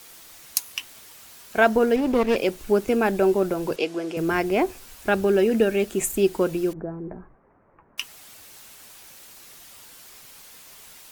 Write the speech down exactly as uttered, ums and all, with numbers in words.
Rabolo yudore e puothe madongo dongo e gwenge mage. Rabolo yudore Kisii kod Uganda.